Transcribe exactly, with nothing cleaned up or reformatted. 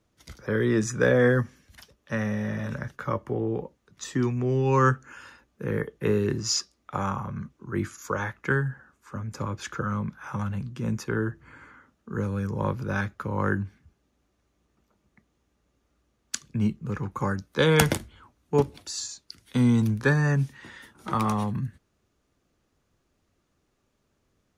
There he is there. And a couple, two more. There is um, Refractor from Topps Chrome, Allen and Ginter. Really love that card. Neat little card there. Whoops. And then um,